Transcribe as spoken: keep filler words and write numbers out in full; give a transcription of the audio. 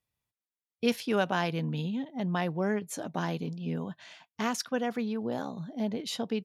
If you abide in me and my words abide in you, ask whatever you will, and it shall be